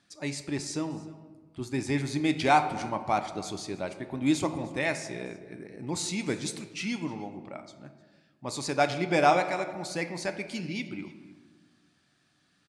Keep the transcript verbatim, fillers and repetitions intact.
a expressão dos desejos imediatos de uma parte da sociedade, porque quando isso acontece é, é nocivo, é destrutivo no longo prazo, né? Uma sociedade liberal é aquela que consegue um certo equilíbrio